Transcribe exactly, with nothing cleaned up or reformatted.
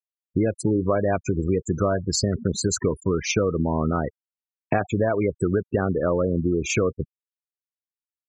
We have to leave right after because we have to drive to San Francisco for a show tomorrow night. After that, we have to rip down to L A and do a show at the